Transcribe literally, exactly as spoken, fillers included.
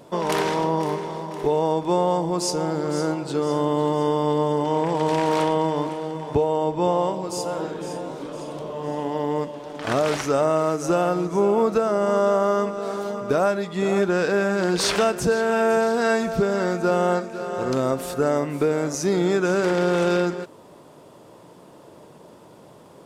بابا حسین جان، بابا حسین جان، از ازل بودم درگیر عشقت ای پدر، رفتم به زیرت.